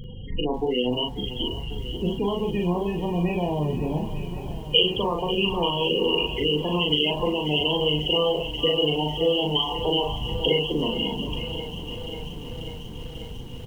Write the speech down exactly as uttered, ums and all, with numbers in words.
que no pudieron asistir. ¿Esto va a continuar de esa manera, doctora? Esto va a continuar de esa manera, por lo menos dentro, ya tenemos programado como tres semanas.